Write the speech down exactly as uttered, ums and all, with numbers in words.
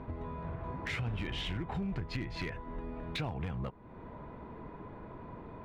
穿越时空的界限，照亮了